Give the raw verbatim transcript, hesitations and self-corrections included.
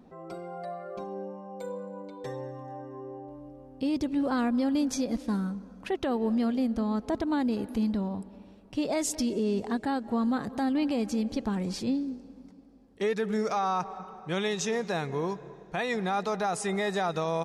အေ ဒဗလျူ အာ မျောလင့်ခြင်းအသံခရစ်တော်ကိုမျောလင့်သောတတ္တမနေ့အသင်းတော် ကေ အက်စ် ဒီ အေ အာကဂွာမှအတန်လွှင့်ခဲ့ခြင်းဖြစ်ပါတယ်ရှင်။ အေ ဒဗလျူ အာ မျောလင့်ခြင်းအသံကိုဖန်ယူနာတော်တာဆင်ခဲ့ကြသော